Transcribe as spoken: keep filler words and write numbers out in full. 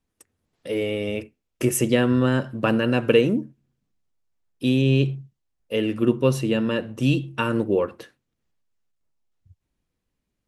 eh, que se llama Banana Brain y el grupo se llama The N-Word.